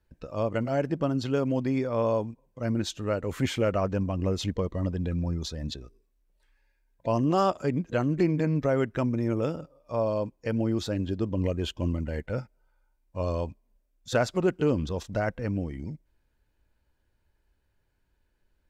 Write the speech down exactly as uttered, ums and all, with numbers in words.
രണ്ടായിരത്തി പതിനഞ്ചില് മോദി പ്രൈം മിനിസ്റ്ററായിട്ട് ഒഫീഷ്യലായിട്ട് ആദ്യം ബംഗ്ലാദേശിൽ പോയപ്പോഴാണ് അതിൻ്റെ എം ഒ യു സൈൻ ചെയ്തത്. അപ്പോൾ അന്ന് രണ്ട് ഇന്ത്യൻ പ്രൈവറ്റ് കമ്പനികൾ എം ഒ യു സൈൻ ചെയ്തു Bangladesh ഗവൺമെൻറ്റായിട്ട്. So as per the terms of that M O U,